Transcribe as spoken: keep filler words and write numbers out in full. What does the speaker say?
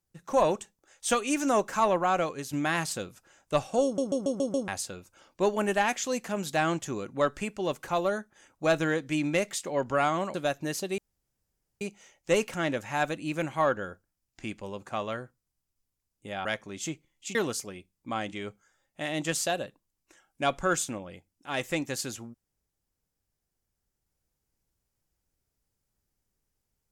Quote, so even though Colorado is massive, the whole massive, but when it actually comes down to it, where people of color, whether it be mixed or brown of ethnicity, they kind of have it even harder. People of color. Yeah, directly. She, she fearlessly, mind you, and just said it. Now, personally, I think this is